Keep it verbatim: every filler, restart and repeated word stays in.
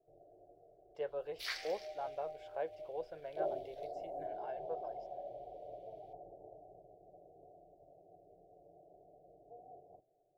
Der Bericht Oostlander beschreibt die große Menge an Defiziten in allen Bereichen.